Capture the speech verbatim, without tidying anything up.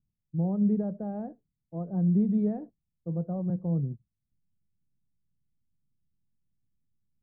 मौन भी रहता है और अंधी भी है, तो बताओ मैं कौन हूँ?